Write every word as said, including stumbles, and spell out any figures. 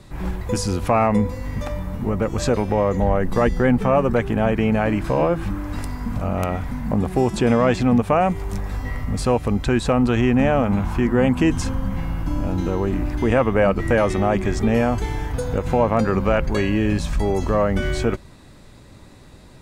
This is a farm that was settled by my great-grandfather back in eighteen eighty-five. Uh, I'm the fourth generation on the farm. Myself and two sons are here now and a few grandkids. And uh, we, we have about a thousand acres now. About five hundred of that we use for growing certified